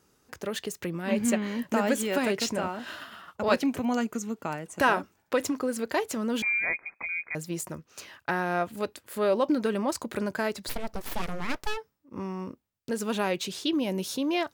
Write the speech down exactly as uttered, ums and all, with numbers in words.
трошки сприймається Мгм, та, є таке, небезпечно. та. А От, потім помаленьку звикається, та, так? потім, коли звикається, воно вже звісно. Е, от в лобну долю мозку проникають абсолютно формати, м, незважаючи хімія, не хімія,